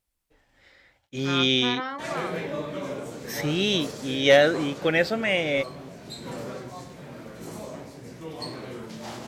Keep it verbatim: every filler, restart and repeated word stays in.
Y Ajá. sí, y, ya- y con eso me,